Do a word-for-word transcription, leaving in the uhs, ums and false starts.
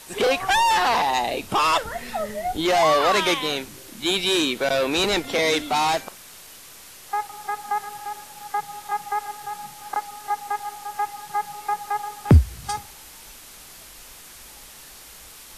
Hey, Craig! Pop! Yo, what a good game. G G, bro. Me and him carried five.